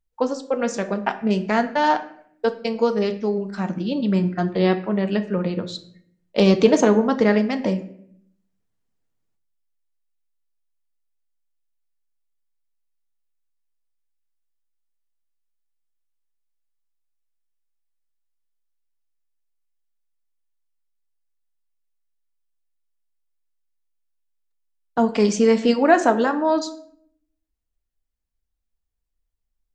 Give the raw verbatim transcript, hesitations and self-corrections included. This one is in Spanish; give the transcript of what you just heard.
Cosas por nuestra cuenta. Me encanta, yo tengo de hecho un jardín y me encantaría ponerle floreros. Eh, ¿tienes algún material en mente? Ok, si de figuras hablamos,